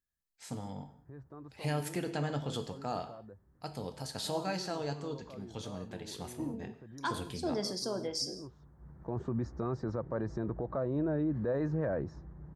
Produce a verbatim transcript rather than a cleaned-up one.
その、Restando部屋をつけるための補助と somente uma か、calçada. あと、確か障害者を Atualmente 雇うときも補助が出たりし localizado ますもんem ね。補助あ、金が。そうです、そうです。com substâncias aparecendo cocaína e dez reais.